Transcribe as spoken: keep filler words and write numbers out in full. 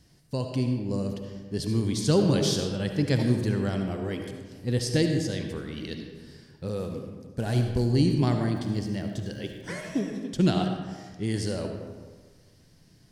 fucking loved this movie so much so that I think I've moved it around in my ranking. It has stayed the same for Ian. Um, but I believe my ranking is now today, tonight, is uh,